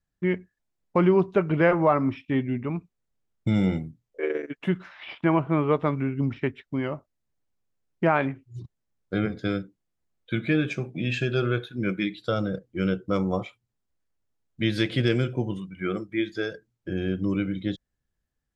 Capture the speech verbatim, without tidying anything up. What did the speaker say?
Çünkü Hollywood'da grev varmış diye duydum. Hmm. Ee, Türk sinemasına zaten düzgün bir şey çıkmıyor. Yani Evet, evet. Türkiye'de çok iyi şeyler üretilmiyor. Bir iki tane yönetmen var. Bir Zeki Demirkubuz'u biliyorum. Bir de e, Nuri Bilge